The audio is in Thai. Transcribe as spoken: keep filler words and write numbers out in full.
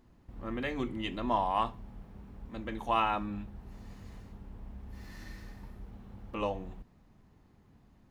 มันไม่ได้หงุดหงิดนะหมอมันเป็นความปลง